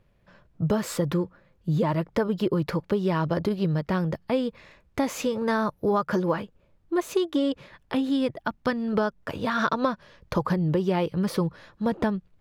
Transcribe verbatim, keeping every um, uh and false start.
Bus ꯑꯗꯨ ꯌꯥꯔꯛꯇꯕꯒꯤ ꯑꯣꯏꯊꯣꯛꯄ ꯌꯥꯕ ꯑꯗꯨꯒꯤ ꯃꯇꯥꯡꯗ ꯑꯩ ꯇꯁꯦꯡꯅ ꯋꯥꯈꯜ ꯋꯥꯏ꯫ ꯃꯁꯤꯒꯤ ꯑꯌꯦꯠ ꯑꯄꯟꯕ ꯀꯌꯥ ꯑꯃ ꯊꯣꯛꯍꯟꯕ ꯌꯥꯏ ꯑꯃꯁꯨꯡ ꯃꯇꯝ